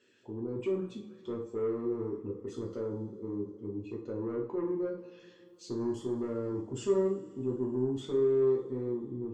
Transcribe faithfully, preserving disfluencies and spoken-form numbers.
con una Jolti. Entonces las personas estaban en, en ingesta de bebida alcohólica, se produce una discusión, lo que produce eh,